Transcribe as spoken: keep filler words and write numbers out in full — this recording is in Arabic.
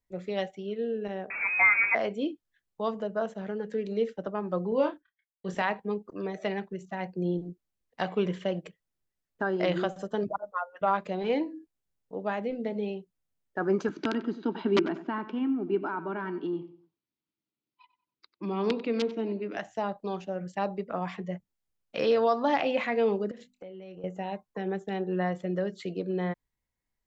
لو في غسيل بقى دي، وافضل بقى سهرانه طول الليل، فطبعا بجوع. وساعات ممكن مثلا اكل الساعه اتنين، اكل الفجر. آه، طيب. خاصه بقى مع البضاعه كمان. وبعدين بنام. طب انت فطارك الصبح بيبقى الساعة كام وبيبقى عبارة عن ايه؟ ما هو ممكن مثلا بيبقى الساعه اتناشر، وساعات بيبقى واحدة. إيه والله، اي حاجه موجوده في الثلاجه. ساعات مثلا سندوتش جبنه،